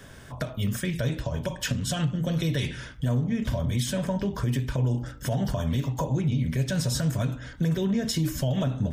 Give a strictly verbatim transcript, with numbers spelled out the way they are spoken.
突然飛抵台北松山空軍基地，由於台美雙方都拒絕透露訪台美國國會議員嘅真實身份，令到呢一次訪問無